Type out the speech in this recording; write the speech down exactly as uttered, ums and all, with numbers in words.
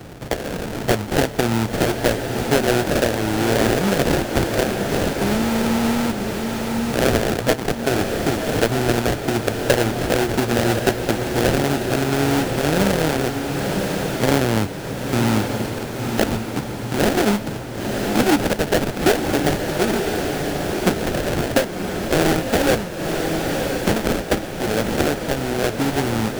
Even